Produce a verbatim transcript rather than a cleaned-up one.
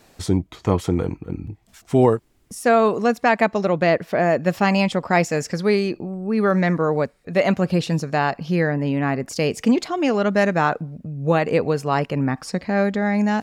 in two thousand four. So let's back up a little bit for uh, the financial crisis, because we we remember what the implications of that here in the United States. Can you tell me a little bit about what it was like in Mexico during that?